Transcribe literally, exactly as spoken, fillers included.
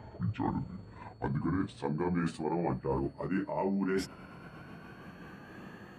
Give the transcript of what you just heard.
ఉంచాడు. అందుకనే సంగమేశ్వరం అంటారు. అది ఆ ఊరే.